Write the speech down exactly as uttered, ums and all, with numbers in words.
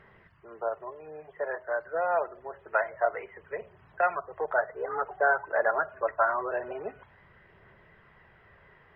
Barnoonni sadarkaa duraa almost baay'ee isaa ba'eessa ture. Qaama tokko kaasee amma kutaa kudha lamatti wal faana baranneen